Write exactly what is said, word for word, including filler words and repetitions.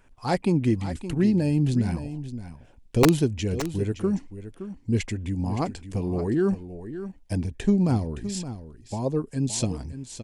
I can give you three names now. Those of Judge Those Whitaker, of Judge Whitaker, Mister Dumont, Mister Dumont the, lawyer, the lawyer, and the two Maoris, two Maoris father and son. Father and son.